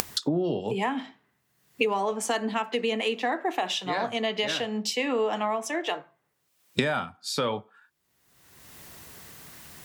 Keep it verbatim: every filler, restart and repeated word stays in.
school. Yeah. You all of a sudden have to be an H R professional yeah, in addition yeah. to an oral surgeon. Yeah. So